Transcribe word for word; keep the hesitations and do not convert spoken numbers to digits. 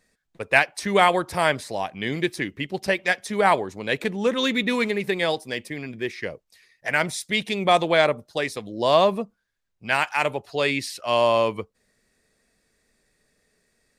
But that two-hour time slot, noon to two, people take that two hours when they could literally be doing anything else, and they tune into this show. And I'm speaking, by the way, out of a place of love, not out of a place of